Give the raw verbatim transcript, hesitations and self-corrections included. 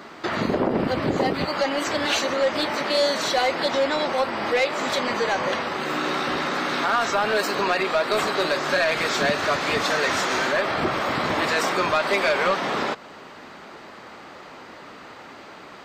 अपनी फैमिली को कन्विंस करना शुरू कर दी, क्योंकि शार्ट का जो है ना वो बहुत ब्राइट फ्यूचर नज़र आता है। हाँ आसान, वैसे तुम्हारी बातों से तो लगता है कि शायद काफ़ी अच्छा लेक्चर है, जैसे तुम बातें कर रहे हो।